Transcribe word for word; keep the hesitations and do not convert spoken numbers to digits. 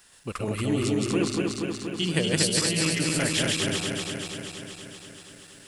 But when he was in prison, he had strange affection.